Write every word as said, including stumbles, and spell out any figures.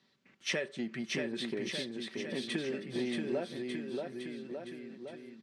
ChatGPT in this case, and to the left, to the left, to the left.